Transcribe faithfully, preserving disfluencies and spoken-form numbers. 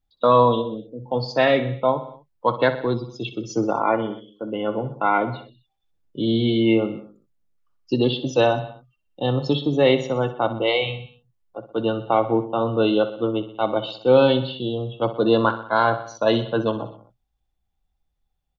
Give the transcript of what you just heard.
Então, consegue, então, qualquer coisa que vocês precisarem, fica bem à vontade. E se Deus quiser, é, mas se Deus quiser aí, você vai estar bem, vai podendo estar voltando aí, aproveitar bastante, a gente vai poder marcar, sair, fazer uma